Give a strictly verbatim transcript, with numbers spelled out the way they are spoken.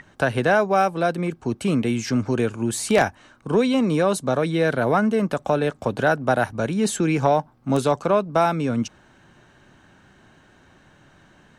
متحده و ولادیمیر پوتین رئیس جمهور روسیه روی نیاز برای روند انتقال قدرت به رهبری سوری ها مذاکرات به میانجی